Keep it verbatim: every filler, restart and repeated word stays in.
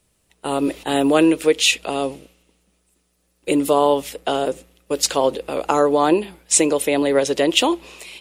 um, and one of which uh, involve uh, what's called uh, R one, single-family residential.